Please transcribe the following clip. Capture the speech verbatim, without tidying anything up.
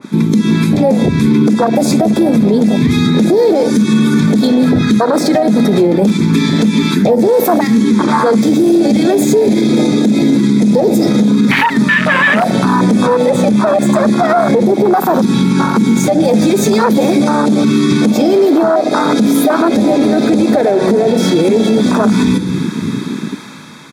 ねえ、私だけを見て。君、面白いこと言うね。お嬢様、ご機嫌うるわしい。どうぞ。私倒しちゃった。おててまさる。一緒に野球しようぜ。じゅうにびょう。貴様と闇の国から送られし英雄か。